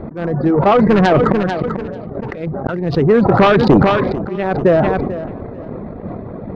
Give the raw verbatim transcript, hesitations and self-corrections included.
Gonna do. If I was gonna have a car, okay. I was gonna say, here's the car seat. Car seat. You'd have to have to.